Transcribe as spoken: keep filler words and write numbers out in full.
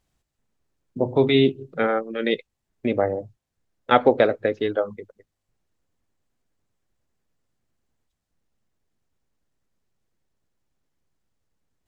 बखूबी अ, उन्होंने निभाया है। आपको क्या लगता है के एल राहुल के बारे